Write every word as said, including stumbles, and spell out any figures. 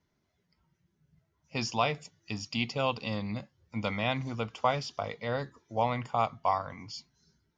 His life is detailed in "The Man Who Lived Twice" by Eric Wollencott Barnes.